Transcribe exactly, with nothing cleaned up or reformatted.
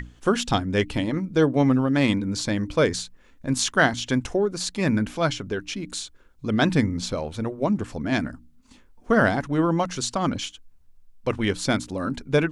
First time they came, their woman remained in the same place, and scratched and tore the skin and flesh of their cheeks, lamenting themselves in a wonderful manner. Whereat we were much astonished. But we have since learnt that it